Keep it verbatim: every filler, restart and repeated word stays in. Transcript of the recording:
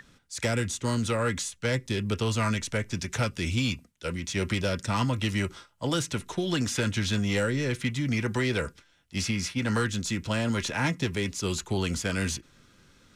Scattered storms are expected, but those aren't expected to cut the heat. W T O P dot com will give you a list of cooling centers in the area if you do need a breather. D C's heat emergency plan, which activates those cooling centers,